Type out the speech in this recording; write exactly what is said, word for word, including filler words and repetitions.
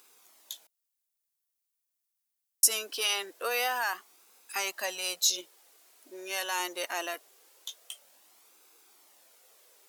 Sinke'en ɗo yaha haikaleji nyalande Alat.